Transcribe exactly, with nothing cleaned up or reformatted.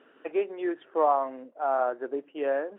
I get news from uh, the V P N.